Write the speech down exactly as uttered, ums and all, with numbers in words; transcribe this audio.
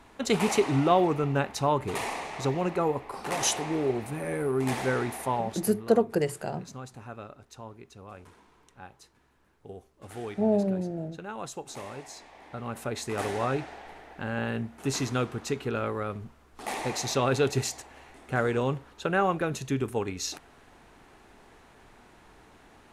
to hit it lower than that target because I want to go across the wall very, very fast. ずっとロックですか? It's nice to have a, a target to aim at or avoid in this case. So now I swap sides and I face the other way, and this is no particular um, exercise. I just carried on. So now I'm going to do the volleys.